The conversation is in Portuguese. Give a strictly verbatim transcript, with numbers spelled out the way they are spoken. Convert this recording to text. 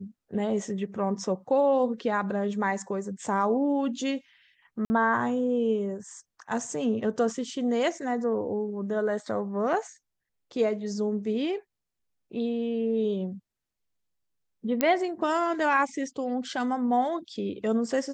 né, esse de pronto-socorro, que abrange mais coisa de saúde, mas, assim, eu tô assistindo esse, né, do o The Last of Us, que é de zumbi, e de vez em quando eu assisto um que chama Monk, eu não sei se